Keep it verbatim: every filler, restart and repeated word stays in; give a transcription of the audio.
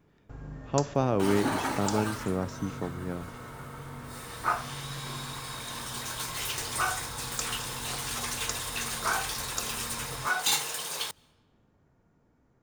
how far away is Taman Serasi from here?